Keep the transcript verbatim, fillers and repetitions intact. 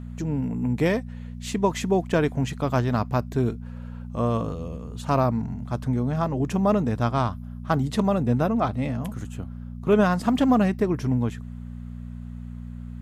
주는 게 십억, 십오억짜리 공시가 가진 아파트 어 사람 같은 경우에 한 오천만 원 내다가 한 이천만 원 낸다는 거 아니에요? 그렇죠. 그러면 한 삼천만 원 혜택을 주는 것이고